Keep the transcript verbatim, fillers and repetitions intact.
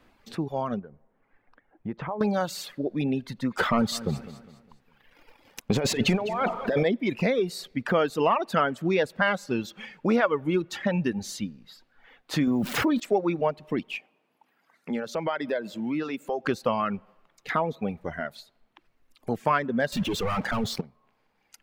too hard on them. You're telling us what we need to do constantly. And so I said, you know what? That may be the case, because a lot of times we as pastors, we have a real tendencies to preach what we want to preach. You know, somebody that is really focused on counseling, perhaps, will find the messages around counseling.